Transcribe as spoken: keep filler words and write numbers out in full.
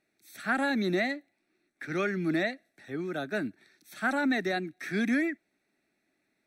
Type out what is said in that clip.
사람인의 글얼문의 배우락은 사람에 대한 글을